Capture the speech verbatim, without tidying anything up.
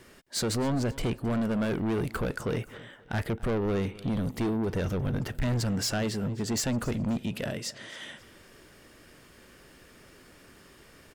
So as long as I take one of them out really quickly, I could probably, you know, deal with the other one. It depends on the size of them, because they sound quite meaty guys.